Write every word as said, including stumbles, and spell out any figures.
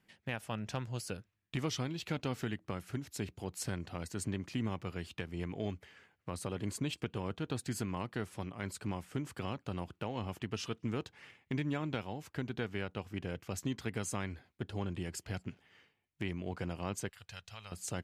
Mehr von Tom Husse. Die Wahrscheinlichkeit dafür liegt bei fünfzig Prozent, heißt es in dem Klimabericht der W M O. Was allerdings nicht bedeutet, dass diese Marke von eins Komma fünf Grad dann auch dauerhaft überschritten wird. In den Jahren darauf könnte der Wert auch wieder etwas niedriger sein, betonen die Experten. W M O-Generalsekretär Tallers zeigt